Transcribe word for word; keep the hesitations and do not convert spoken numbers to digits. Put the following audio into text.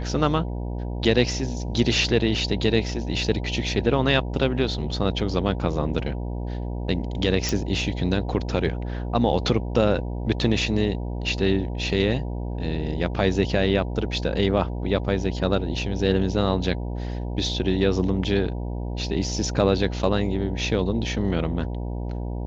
yapacaksın ama gereksiz girişleri işte gereksiz işleri küçük şeyleri ona yaptırabiliyorsun. Bu sana çok zaman kazandırıyor. Ve gereksiz iş yükünden kurtarıyor. Ama oturup da bütün işini işte şeye e, yapay zekayı yaptırıp işte eyvah bu yapay zekalar işimizi elimizden alacak. Bir sürü yazılımcı işte işsiz kalacak falan gibi bir şey olduğunu düşünmüyorum ben.